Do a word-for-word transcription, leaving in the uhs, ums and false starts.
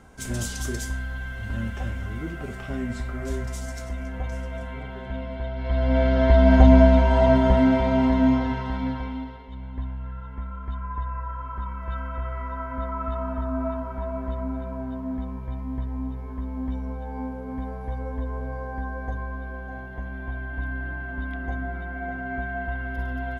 Now split. I'm going to take a little bit of Payne's grey.